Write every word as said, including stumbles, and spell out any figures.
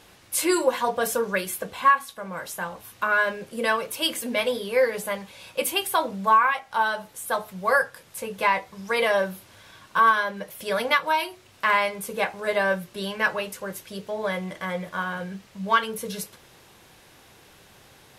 to help us erase the past from ourselves. Um, you know, it takes many years, and it takes a lot of self-work to get rid of um, feeling that way, and to get rid of being that way towards people, and, and um, wanting to just